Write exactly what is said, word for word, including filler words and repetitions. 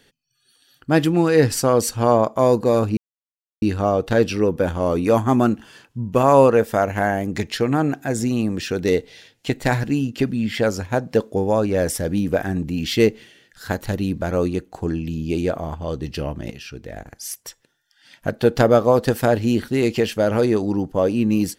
مجموع احساسها، آگاهیها، تجربه ها یا همان بار فرهنگ چنان عظیم شده که تحریک بیش از حد قوای عصبی و اندیشه خطری برای کلیه آحاد جامعه شده است. حتی طبقات فرهیخته کشورهای اروپایی نیز